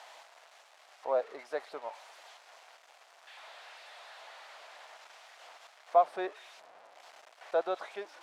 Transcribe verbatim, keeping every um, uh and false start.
Ouais, exactement. Parfait. T'as d'autres questions ?